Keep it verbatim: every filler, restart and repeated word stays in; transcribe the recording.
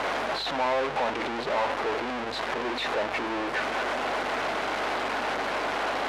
small quantities of proteins which contribute